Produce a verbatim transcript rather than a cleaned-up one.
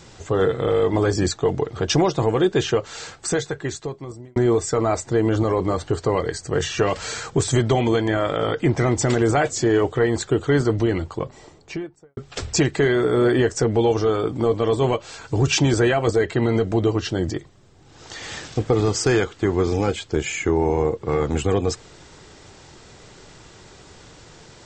малайзійського Боїнга. Чи можна говорити, що все ж таки істотно змінилися настрої міжнародного співтовариства, що усвідомлення інтернаціоналізації української кризи виникло? Чи це тільки, як це було вже неодноразово, гучні заяви, за якими не буде гучних дій? Ну, перш за все, я хотів би зазначити, що міжнародна